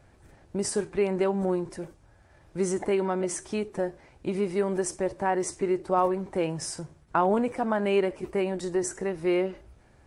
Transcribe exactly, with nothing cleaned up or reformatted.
Me surpreendeu muito. Visitei uma mesquita e vivi um despertar espiritual intenso. A única maneira que tenho de descrever